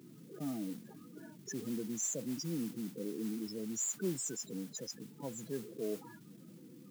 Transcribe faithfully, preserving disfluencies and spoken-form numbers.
two hundred seventeen people in the Israeli school system tested positive for